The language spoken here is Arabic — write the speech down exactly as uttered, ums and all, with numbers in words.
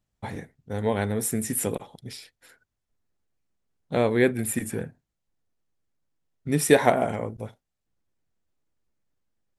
يعني انا مو- انا بس نسيت صلاح، معلش. اه بجد نسيت يعني. نفسي احققها والله.